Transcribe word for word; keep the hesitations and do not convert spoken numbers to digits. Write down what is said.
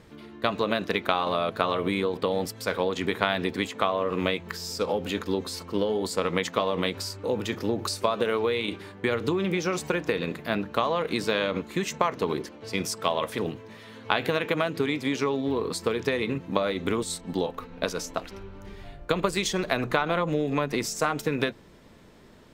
Complementary color, color wheel, tones, psychology behind it, which color makes object looks closer, which color makes object looks farther away. We are doing visual storytelling, and color is a huge part of it, since color film. I can recommend to read Visual Storytelling by Bruce Block as a start. Composition and camera movement is something that